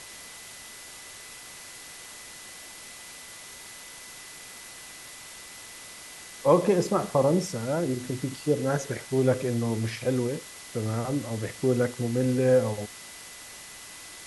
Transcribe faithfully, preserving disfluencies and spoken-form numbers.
اوكي، اسمع، فرنسا يمكن في كثير ناس بيحكوا لك انه مش حلوة، تمام، او بيحكوا لك مملة او